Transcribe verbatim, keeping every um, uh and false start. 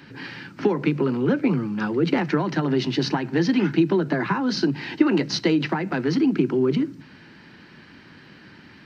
Four people in a living room now, would you? After all, television's just like visiting people at their house, and you wouldn't get stage fright by visiting people, would you?